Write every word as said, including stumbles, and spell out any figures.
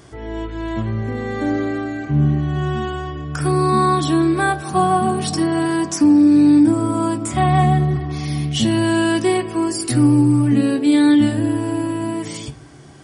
Quand je m'approche de ton hôtel, je dépose tout le bien, le